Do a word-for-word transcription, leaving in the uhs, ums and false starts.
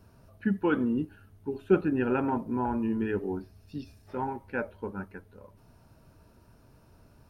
Pupponi pour soutenir l'amendement numéro six cent quatre-vingt-quatorze.